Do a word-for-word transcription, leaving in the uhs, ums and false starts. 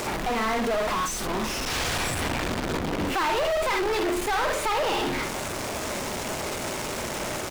and I drove possible. Fighting with Emily was so exciting.